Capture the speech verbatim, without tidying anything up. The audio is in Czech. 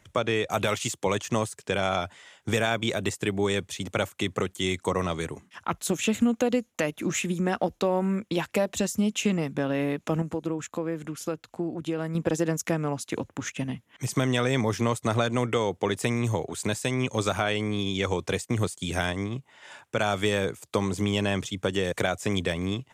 odpady a další společnost, která vyrábí a distribuuje přípravky proti koronaviru. A co všechno tedy teď už víme o tom, jaké přesně činy byly panu Podroužkovi v důsledku udělení prezidentské milosti odpuštěny? My jsme měli možnost nahlédnout do policejního usnesení o zahájení jeho trestního stíhání právě v tom zmíněném případě krácení daní